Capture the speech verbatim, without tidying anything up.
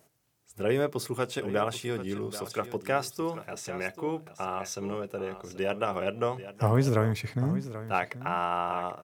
Zdravíme posluchače u dalšího dílu Softcraft podcastu. Já jsem Jakub a se mnou je tady jako vždy Jarda. Ahoj Jardo. Ahoj, zdravím všechny. Ahoj, zdravím tak všechny. A